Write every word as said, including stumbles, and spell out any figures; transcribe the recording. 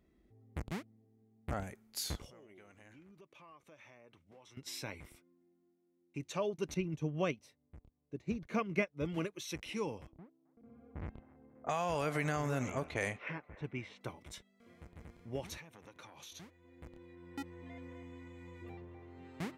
Right. Where are we going here? Knew the path ahead wasn't safe. He told the team to wait, that he'd come get them when it was secure. Oh, every now and then. Okay. Had to be stopped, whatever the cost.